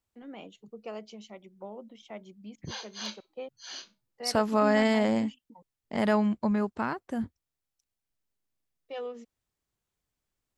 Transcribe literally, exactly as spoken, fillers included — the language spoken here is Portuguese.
no médico, porque ela tinha chá de boldo, chá de hibisco, chá de não sei o quê. Então Sua era tudo avó na base é... do chá. era um homeopata? Pelo